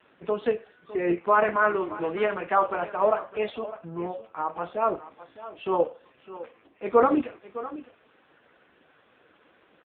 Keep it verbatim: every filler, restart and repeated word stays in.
Entonces, si el pare más los, los días de mercado, pero hasta ahora eso no ha pasado. So, económica, económica.